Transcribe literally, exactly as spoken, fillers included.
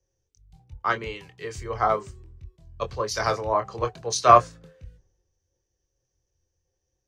I mean, if you have a place that has a lot of collectible stuff,